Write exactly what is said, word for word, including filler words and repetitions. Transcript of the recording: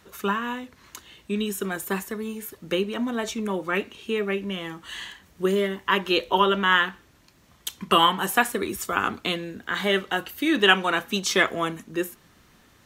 fly, you need some accessories, baby, I'm gonna let you know right here, right now, where I get all of my bomb accessories from. And I have a few that I'm gonna feature on this